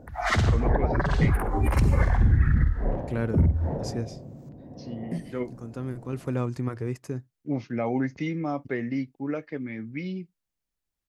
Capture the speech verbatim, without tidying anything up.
como cosas que... Claro, así es. Sí, yo, Contame, ¿cuál fue la última que viste? uf, la última película que me vi.